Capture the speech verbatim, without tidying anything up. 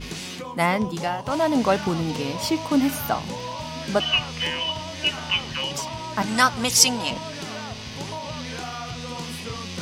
난 네가 떠나는 걸 보는 게 싫곤 했어. But I'm not missing you.